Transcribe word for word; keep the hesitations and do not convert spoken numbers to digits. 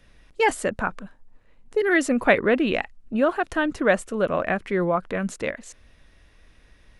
"Yes," said Papa. "Dinner isn't quite ready yet. You'll have time to rest a little after your walk downstairs."